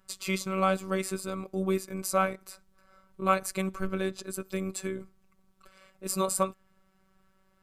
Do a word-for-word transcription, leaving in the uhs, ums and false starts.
Institutionalized racism always in sight. Light skin privilege is a thing too. It's not something